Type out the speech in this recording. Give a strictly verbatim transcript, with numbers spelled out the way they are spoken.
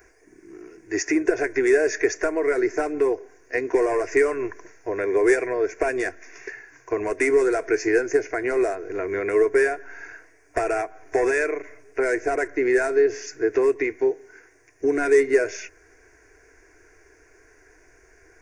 distintas actividades que estamos realizando en colaboración con el Gobierno de España con motivo de la presidencia española de la Unión Europea para poder realizar actividades de todo tipo. Una de ellas